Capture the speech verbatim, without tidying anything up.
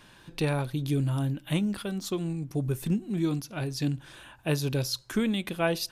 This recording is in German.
der regionalen Eingrenzung. Wo befinden wir uns Asien? Also das Königreich